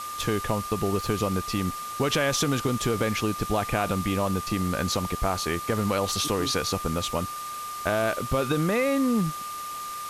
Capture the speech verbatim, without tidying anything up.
too comfortable with who's on the team, which I assume is going to eventually lead to Black Adam being on the team in some capacity, given what else the story sets up in this one. Uh, but the main